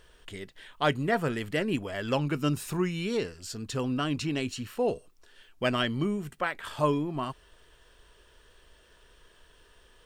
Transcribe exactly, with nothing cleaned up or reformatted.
kid, I'd never lived anywhere longer than three years until nineteen eighty-four, when I moved back home after